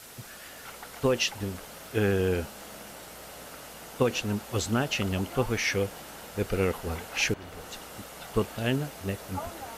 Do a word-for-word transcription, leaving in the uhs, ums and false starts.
точним, е, точним означенням того, що ви перерахували, що відбувається. Тотальна некомпетентність.